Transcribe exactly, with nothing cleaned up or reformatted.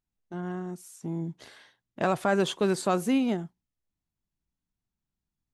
Ah, sim. Ela faz as coisas sozinha?